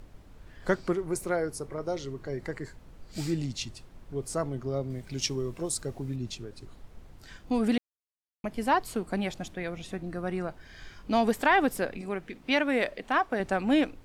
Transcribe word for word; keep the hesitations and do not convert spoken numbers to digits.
Как выстраиваются продажи ВК и как их увеличить? Вот самый главный ключевой вопрос, как увеличивать их. Ну, увеличить автоматизацию, конечно, что я уже сегодня говорила, но выстраиваются, я говорю, первые этапы, это мы